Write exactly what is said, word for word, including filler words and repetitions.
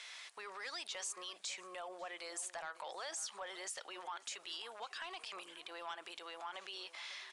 We really just need to know what it is that our goal is, what it is that we want to be. What kind of community do we want to be? Do we want to be